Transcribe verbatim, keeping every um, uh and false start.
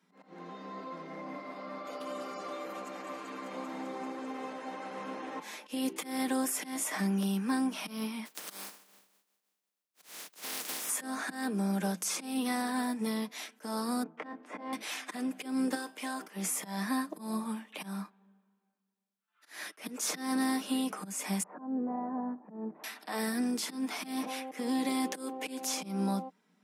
이대로 세상이 망해 아무렇지 않을 것 같아. 한 뼘 더 벽을 쌓아올려. 괜찮아 이곳에서 나는 안전해. 그래도 빛이 못